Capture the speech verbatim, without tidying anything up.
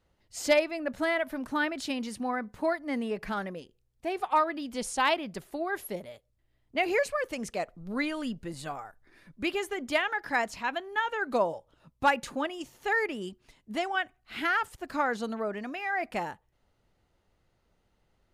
Saving the planet from climate change is more important than the economy. They've already decided to forfeit it. Now, here's where things get really bizarre, because the Democrats have another goal. By twenty thirty, they want half the cars on the road in America